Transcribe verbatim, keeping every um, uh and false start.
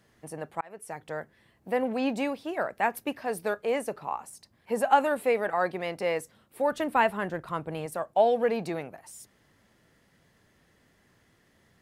in the private sector than we do here. That's because there is a cost. His other favorite argument is Fortune five hundred companies are already doing this.